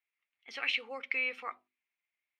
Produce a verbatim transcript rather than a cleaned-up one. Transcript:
En zoals je hoort kun je voor